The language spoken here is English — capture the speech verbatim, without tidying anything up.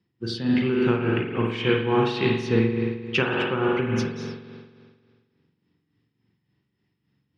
The central authority of Shervashidze Chachba Princess.